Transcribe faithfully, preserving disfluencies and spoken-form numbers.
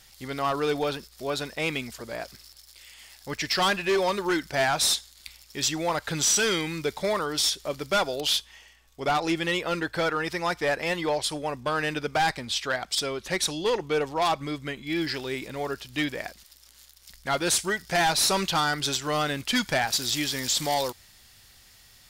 even though I really wasn't wasn't aiming for that. What you're trying to do on the root pass is you want to consume the corners of the bevels without leaving any undercut or anything like that, and you also want to burn into the back end strap. So it takes a little bit of rod movement usually in order to do that. Now this root pass sometimes is run in two passes using a smaller.